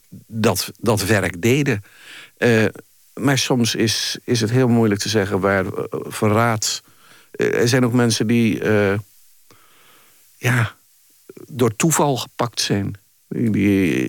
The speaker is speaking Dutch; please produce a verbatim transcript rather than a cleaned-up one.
dat, dat werk deden. Uh, maar soms is, is het heel moeilijk te zeggen waar uh, verraad... Uh, er zijn ook mensen die uh, ja, door toeval gepakt zijn. Die